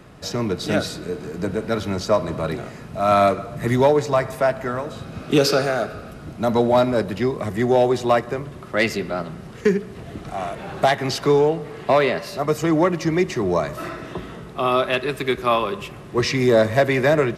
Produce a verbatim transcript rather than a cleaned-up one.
I assume that since yes. uh, that, that doesn't insult anybody. No. Uh, have you always liked fat girls? Yes, I have. Number one, uh, did you have you always liked them? Crazy about them. uh, back in school? Oh, yes. Number three, where did you meet your wife? Uh, at Ithaca College. Was she uh, heavy then, or did